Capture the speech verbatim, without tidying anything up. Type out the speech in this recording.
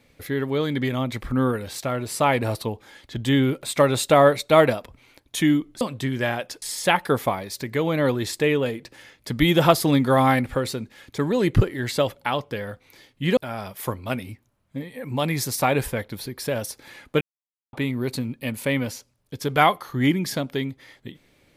If you're willing to be an entrepreneur, to start a side hustle, to do start a start startup, to don't do that, sacrifice, to go in early, stay late, to be the hustle and grind person, to really put yourself out there. You don't uh, for money. Money's a side effect of success, but being rich and, and famous, it's about creating something that